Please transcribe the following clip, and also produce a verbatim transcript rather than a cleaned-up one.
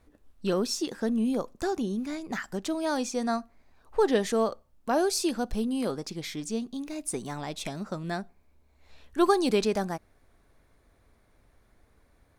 游戏和女友到底应该哪个重要一些呢？或者说，玩游戏和陪女友的这个时间应该怎样来权衡呢？如果你对这档感